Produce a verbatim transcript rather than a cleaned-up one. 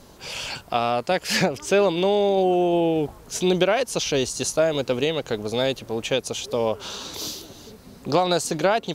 А так, в целом, ну, набирается шесть, и ставим это время, как вы знаете, получается, что главное сыграть, не